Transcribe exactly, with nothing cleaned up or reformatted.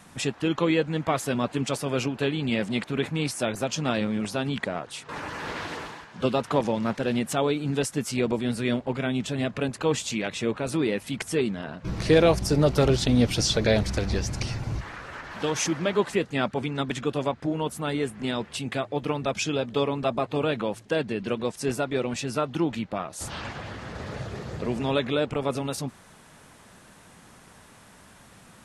się tylko jednym pasem, a tymczasowe żółte linie w niektórych miejscach zaczynają już zanikać. Dodatkowo na terenie całej inwestycji obowiązują ograniczenia prędkości, jak się okazuje, fikcyjne. Kierowcy notorycznie nie przestrzegają czterdziestki. Do siódmego kwietnia powinna być gotowa północna jezdnia odcinka od ronda Przylep do ronda Batorego. Wtedy drogowcy zabiorą się za drugi pas. Równolegle prowadzone są